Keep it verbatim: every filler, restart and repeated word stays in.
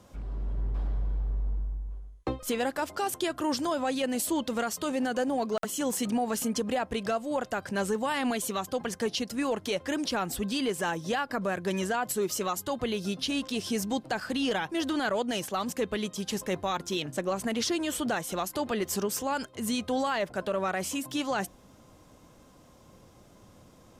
Северокавказский окружной военный суд в Ростове-на-Дону огласил седьмого сентября приговор так называемой «Севастопольской четверки». Крымчан судили за якобы организацию в Севастополе ячейки Хизбут-Тахрира, международной исламской политической партии. Согласно решению суда, севастополец Руслан Зейтулаев, которого российские власти